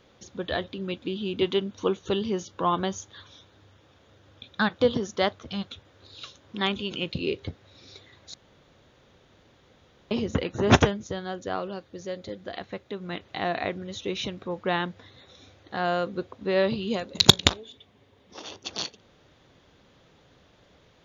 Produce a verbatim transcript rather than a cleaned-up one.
but ultimately he didn't fulfill his promise until his death in nineteen eighty-eight. His existence, General Zia-ul-Haq presented the effective uh, administration program uh, where he have introduced